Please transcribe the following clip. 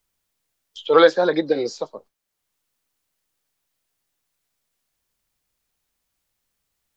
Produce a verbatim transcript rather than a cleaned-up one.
استراليا سهله جدا للسفر.